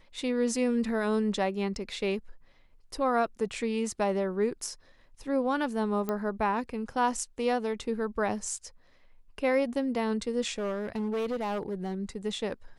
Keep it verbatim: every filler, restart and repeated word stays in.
She resumed her own gigantic shape, tore up the trees by their roots, threw one of them over her back and clasped the other to her breast, carried them down to the shore and waded out with them to the ship.